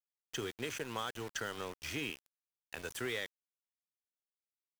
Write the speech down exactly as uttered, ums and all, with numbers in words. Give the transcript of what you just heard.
to ignition module terminal G and the three X